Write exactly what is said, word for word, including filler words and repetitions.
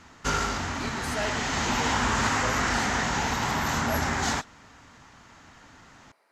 He decided to